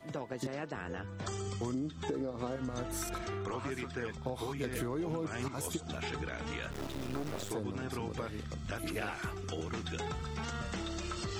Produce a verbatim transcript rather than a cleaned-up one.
događaja dana. Provjerite koji je online host našeg radija. Slobodna Evropa, tačka org.